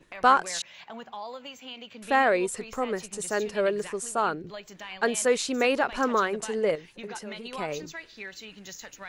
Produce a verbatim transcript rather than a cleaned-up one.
But fairies had promised to send her a little son, and so she made up her mind to live until he came.